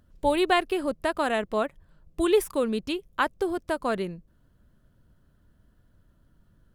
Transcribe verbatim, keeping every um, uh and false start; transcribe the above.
পরিবারকে হত্যা করার পর পুলিশ কর্মীটি আত্মহত্যা করেন।